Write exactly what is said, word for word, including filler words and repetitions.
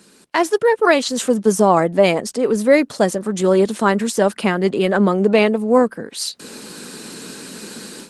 As the preparations for the bazaar advanced, it was very pleasant for Julia to find herself counted in among the band of workers.